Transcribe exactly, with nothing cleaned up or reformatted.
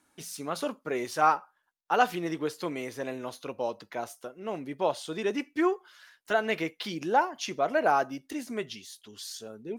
sorpresa alla fine di questo mese nel nostro podcast. Non vi posso dire di più, tranne che Killa ci parlerà di Trismegistus,